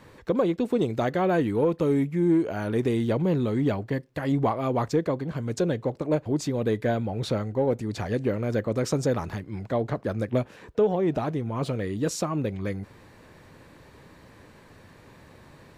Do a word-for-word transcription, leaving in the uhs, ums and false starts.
咁啊，亦都歡迎大家咧，如果對於誒、呃、你哋有咩旅遊嘅計劃啊，或者究竟係咪真係覺得咧，好似我哋嘅網上嗰個調查一樣咧，就覺得新西蘭係唔夠吸引力啦，都可以打電話上嚟一三零零。